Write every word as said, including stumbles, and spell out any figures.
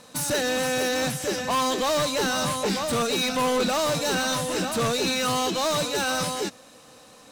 آقایم تویی مولایم تویی آقایم